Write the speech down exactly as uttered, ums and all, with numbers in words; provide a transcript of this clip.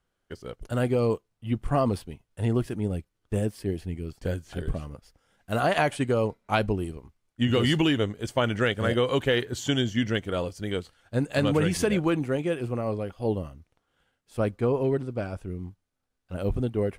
Guess that. And I go, you promise me. And he looks at me like dead serious, and he goes, dead serious. I promise. And I actually go, I believe him. You go, you believe him, it's fine to drink. And yeah. I go, okay, as soon as you drink it, Ellis. And he goes, and and when he said that. he wouldn't drink it is when I was like, hold on. So I go over to the bathroom, and I open the door, turn